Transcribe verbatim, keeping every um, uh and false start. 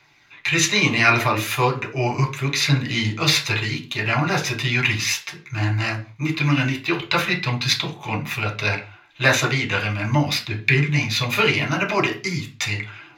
Kristin är i alla fall född och uppvuxen i Österrike där hon läste till jurist. Men nittonhundranittioåtta flyttade hon till Stockholm för att läsa vidare med en masterutbildning som förenade både I T